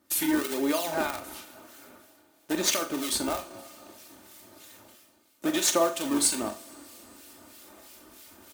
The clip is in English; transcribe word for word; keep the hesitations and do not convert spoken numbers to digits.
fear that we all have, they just start to loosen up. They just start to loosen up.